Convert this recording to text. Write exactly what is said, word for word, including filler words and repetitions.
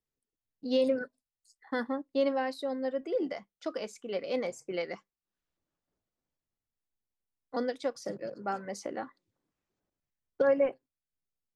Yeni Hı hı. Yeni versiyonları değil de çok eskileri, en eskileri. Onları çok seviyorum ben mesela. Böyle